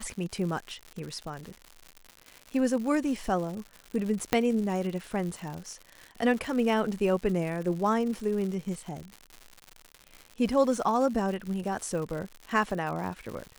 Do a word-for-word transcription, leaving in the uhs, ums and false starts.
ask me too much," he responded. He was a worthy fellow who had been spending the night at a friend's house, and on coming out into the open air, the wine flew into his head. He told us all about it when he got sober, half an hour afterward.